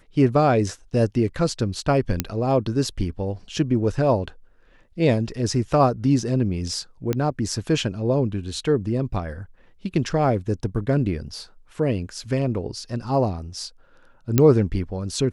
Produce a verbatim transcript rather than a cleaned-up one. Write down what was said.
He advised that the accustomed stipend allowed to this people should be withheld, and, as he thought these enemies would not be sufficient alone to disturb the empire, he contrived that the Burgundians, Franks, Vandals, and Alans, a northern people in search